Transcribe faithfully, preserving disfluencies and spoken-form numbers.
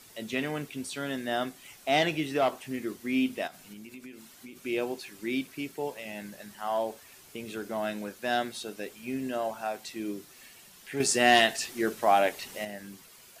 and genuine concern in them, and it gives you the opportunity to read them. And you need to be, be able to read people and, and how things are going with them so that you know how to present your product and